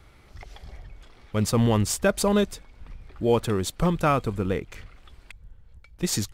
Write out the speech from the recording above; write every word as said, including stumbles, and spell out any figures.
When someone steps on it, water is pumped out of the lake. This is